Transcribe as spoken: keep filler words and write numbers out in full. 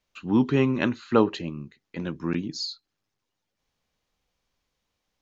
Swooping and floating in a breeze?